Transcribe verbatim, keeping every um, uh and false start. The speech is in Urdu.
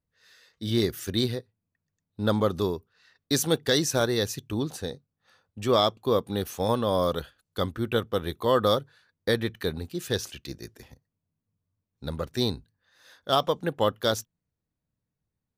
یہ فری ہے۔ نمبر دو، اس میں کئی سارے ایسے ٹولز ہیں جو آپ کو اپنے فون اور کمپیوٹر پر ریکارڈ اور ایڈٹ کرنے کی فیسلٹی دیتے ہیں۔ نمبر تین، آپ اپنے پوڈ کاسٹ